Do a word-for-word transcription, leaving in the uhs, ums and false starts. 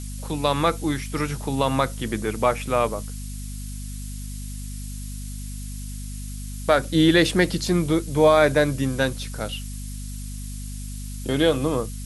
kullanmak uyuşturucu kullanmak gibidir. Başlığa bak. Bak, iyileşmek için du- dua eden dinden çıkar. Görüyorsun değil mi?